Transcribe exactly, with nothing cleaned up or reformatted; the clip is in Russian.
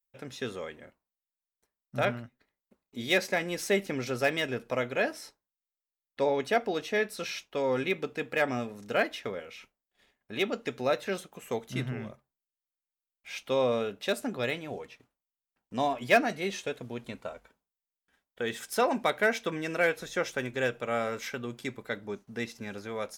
в этом сезоне. Так? Mm-hmm. Если они с этим же замедлят прогресс, то у тебя получается, что либо ты прямо вдрачиваешь, либо ты платишь за кусок титула. Mm-hmm. Что, честно говоря, не очень. Но я надеюсь, что это будет не так. То есть, в целом, пока что мне нравится все, что они говорят про Shadow Keep и как будет Destiny развиваться